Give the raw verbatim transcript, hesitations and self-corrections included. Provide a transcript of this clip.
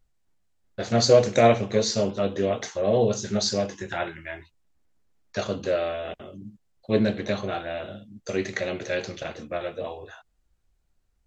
في نفس الوقت بتعرف القصة وتقضي وقت فراغ، بس في نفس الوقت بتتعلم يعني. تاخد ودنك بتاخد على طريقة الكلام بتاعتهم، بتاعت البلد أو